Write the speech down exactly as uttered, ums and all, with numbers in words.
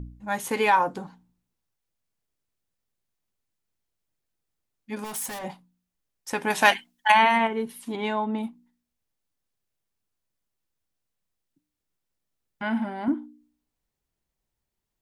Vai seriado. E você? Você prefere série, filme? Uhum.